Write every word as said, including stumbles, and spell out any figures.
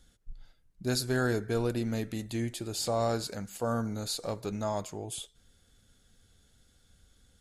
This variability may be due to the size and firmness of the nodules.